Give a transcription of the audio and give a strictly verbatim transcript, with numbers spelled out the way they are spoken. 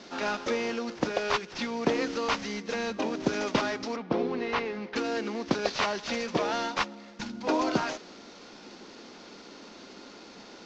Cafeluță, îți urez o zi drăguță, vibe-uri bune în cănuță și altceva.